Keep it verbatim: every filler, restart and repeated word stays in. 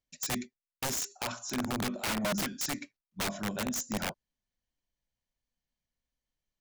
Bis achtzehnhunderteinundsiebzig war Florenz die Hauptstadt.